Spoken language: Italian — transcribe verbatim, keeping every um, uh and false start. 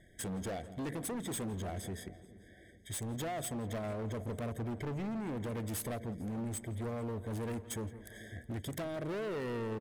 Sono già, le canzoni ci sono già, sì sì. Ci sono già, sono già, ho già preparato dei provini, ho già registrato nel mio studiolo casereccio le chitarre. E